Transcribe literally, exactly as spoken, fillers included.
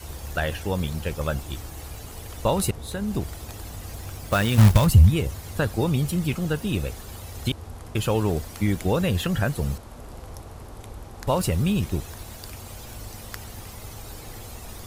来说明这个问题。保险深度反映保险业在国民经济中的地位及收入与国内生产总保险密度